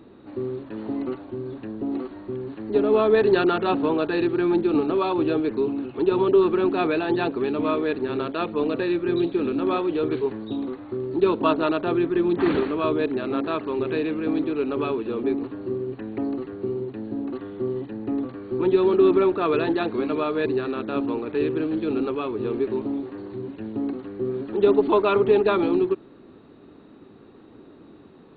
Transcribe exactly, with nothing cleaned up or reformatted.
Jona wer nyana da fonga dai bre mun jono na babu jambe ko mun jo mondo bre ka bela njang ko na ba wer nyana da fonga dai bre mun jono na babu jambe ko jo pasana ta bre bre mun jono na ba wer nyana da fonga dai bre mun jono na babu jambe ko mun jo mondo bre ka bela njang ko na ba wer nyana da fonga dai bre mun jono na babu jambe ko mun jo ko fogar uten ka me